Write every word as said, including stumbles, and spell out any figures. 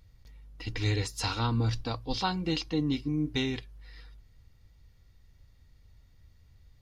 Тэдгээрээс цагаан морьтой улаан дээлтэй нэгэн бээр